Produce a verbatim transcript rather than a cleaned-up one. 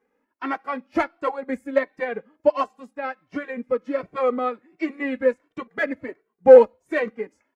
And a contractor will be selected for us to start drilling for geothermal in Nevis to benefit both Saint Kitts